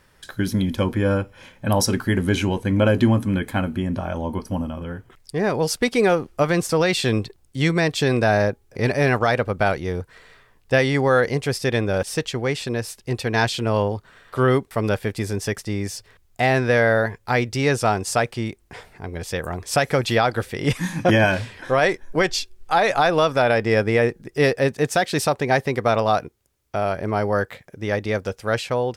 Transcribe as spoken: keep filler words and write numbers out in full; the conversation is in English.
Cruising Utopia, and also to create a visual thing, but I do want them to kind of be in dialogue with one another. Yeah, well, speaking of, of installation, you mentioned that in, in a write-up about you, that you were interested in the Situationist International group from the fifties and sixties and their ideas on psyche, I'm going to say it wrong, psychogeography. Yeah. Right? Which I, I love that idea. The it, it, It's actually something I think about a lot uh, in my work, the idea of the threshold.